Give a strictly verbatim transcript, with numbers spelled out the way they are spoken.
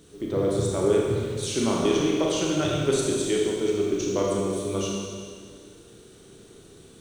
w szpitalach zostały wstrzymane. Jeżeli patrzymy na inwestycje, to też dotyczy bardzo mocno naszych